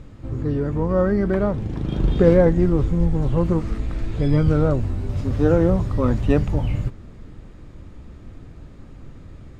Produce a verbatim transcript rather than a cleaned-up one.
Porque yo me pongo a ver y esperar. Pelear aquí los unos con los otros, peleando el agua. Prefiero yo con el tiempo.